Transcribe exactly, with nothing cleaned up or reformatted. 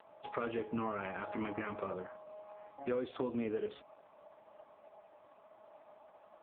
Project Norai, after my grandfather. He always told me that if